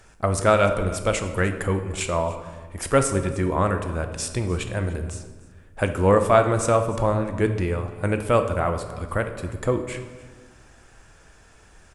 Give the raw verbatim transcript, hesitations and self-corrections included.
I was got up in a special great coat and shawl, expressly to do honor to that distinguished eminence, had glorified myself upon it a good deal, and had felt that I was a credit to the coach.